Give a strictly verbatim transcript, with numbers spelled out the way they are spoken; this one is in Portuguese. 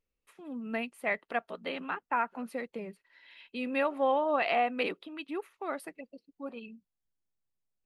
fundo, né, certo, para poder matar, com certeza. E meu avô é meio que mediu força com essa sucuri.